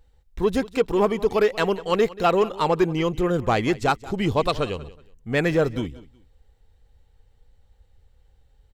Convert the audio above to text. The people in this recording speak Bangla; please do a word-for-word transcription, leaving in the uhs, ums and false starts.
প্রোজেক্টকে প্রভাবিত করে এমন অনেক কারণ আমাদের নিয়ন্ত্রণের বাইরে, যা খুবই হতাশাজনক। ম্যানেজার দুই